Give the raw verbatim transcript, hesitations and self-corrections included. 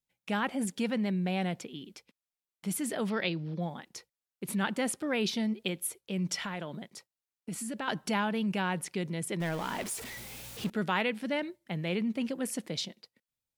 God has given them manna to eat. This is over a want. It's not desperation, it's entitlement. This is about doubting God's goodness in their lives. He provided for them, and they didn't think it was sufficient.